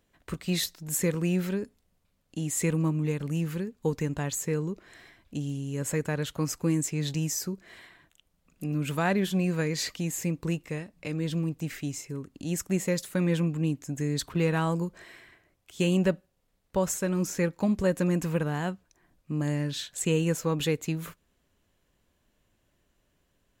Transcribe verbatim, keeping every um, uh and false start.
Porque isto de ser livre e ser uma mulher livre, ou tentar sê-lo, e aceitar as consequências disso, nos vários níveis que isso implica, é mesmo muito difícil. E isso que disseste foi mesmo bonito, de escolher algo que ainda possa não ser completamente verdade, mas se é esse o objetivo,